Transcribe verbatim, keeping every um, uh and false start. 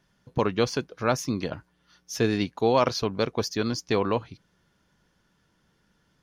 Por Joseph Ratzinger, se dedicó a resolver cuestiones teológicas.